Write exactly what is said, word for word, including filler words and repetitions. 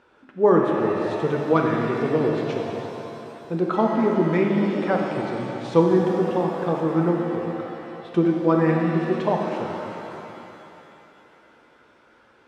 Wordsworth stood at one end of the lowest shelf, and a copy of the Maiden Catechism, sewn into the cloth cover of a notebook, stood at one end of the top shelf.